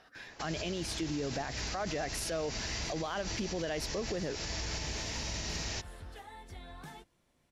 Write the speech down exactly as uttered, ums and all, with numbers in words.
on any studio-backed project. So a lot of people that I spoke with have